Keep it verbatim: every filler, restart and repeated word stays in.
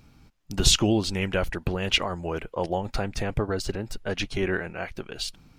The school is named after Blanche Armwood, a longtime Tampa resident, educator and activist.